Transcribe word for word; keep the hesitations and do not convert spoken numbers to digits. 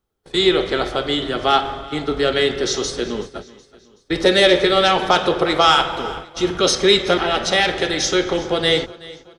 È vero che la famiglia va indubbiamente sostenuta. Ritenere che non è un fatto privato, circoscritto alla cerchia dei suoi componenti,